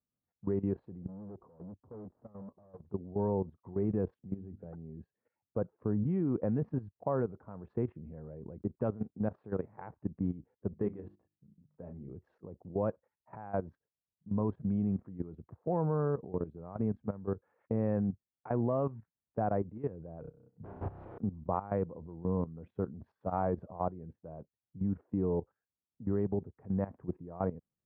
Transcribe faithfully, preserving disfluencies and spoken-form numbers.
Radio City Music Hall. You played some of the world's greatest music venues. But for you, and this is part of the conversation here, right? Like, it doesn't necessarily have to be the biggest venue. It's like what has most meaning for you as a performer or as an audience member. And I love that idea that there's a certain vibe of a room, there's a certain size audience that you feel you're able to connect with the audience